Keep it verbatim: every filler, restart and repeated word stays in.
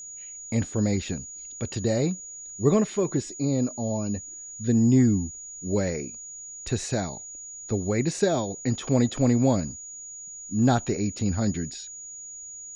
information. But today, we're going to focus in on the new way to sell. The way to sell in twenty twenty-one, not the eighteen hundreds.